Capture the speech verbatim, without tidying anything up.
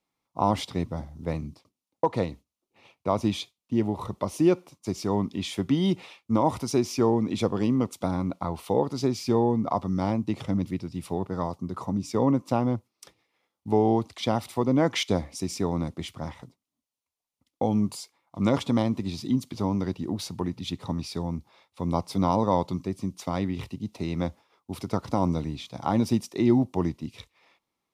anstreben wollen. Okay, das ist diese Woche passiert. Die Session ist vorbei. Nach der Session ist aber immer zu Bern auch vor der Session. Aber am Montag kommen wieder die vorbereitenden Kommissionen zusammen, die die Geschäfte der nächsten Sessionen besprechen. Und am nächsten Montag ist es insbesondere die Aussenpolitische Kommission vom Nationalrat. Und dort sind zwei wichtige Themen auf der Traktandenliste. Einerseits die E U-Politik.